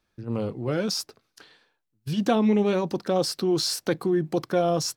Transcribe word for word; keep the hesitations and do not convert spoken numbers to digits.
Můžeme uvést. Vítám u nového podcastu Stekuj podcast.